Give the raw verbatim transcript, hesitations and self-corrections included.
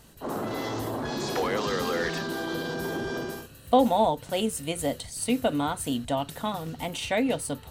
Spoiler alert. For more, please visit super marcy dot com and show your support